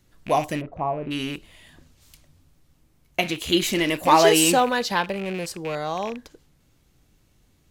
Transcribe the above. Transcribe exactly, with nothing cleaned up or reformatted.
wealth inequality, education inequality. There's just so much happening in this world